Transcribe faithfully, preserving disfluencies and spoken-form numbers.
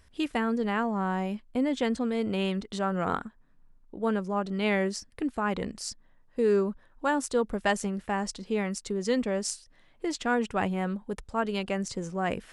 he found an ally in a gentleman named Jeanrot, one of Laudonniere's confidants, who, while still professing fast adherence to his interests, is charged by him with plotting against his life.